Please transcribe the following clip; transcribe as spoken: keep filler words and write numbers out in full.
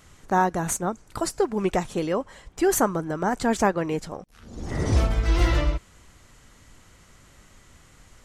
ता गाँस्न कस्तो भूमिका खेल्यो त्यो सम्बन्धमा चर्चा गर्नेछौं।